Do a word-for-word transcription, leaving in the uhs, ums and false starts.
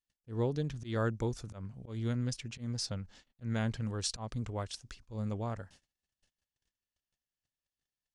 They rolled into the yard, both of them, while you and Mister Jameson and Manton were stopping to watch the people in the water.